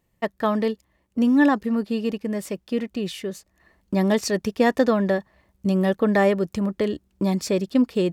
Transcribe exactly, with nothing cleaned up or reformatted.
അക്കൗണ്ടിൽ നിങ്ങൾ അഭിമുഖീകരിക്കുന്ന സെക്യൂരിറ്റി ഇഷ്യൂസ് ഞങ്ങൾ ശ്രദ്ധിക്കാത്തതോണ്ട് നിങ്ങൾക്കുണ്ടായ ബുദ്ധിമുട്ടിൽ ഞാൻ ശരിക്കും ഖേദിക്കുന്നു.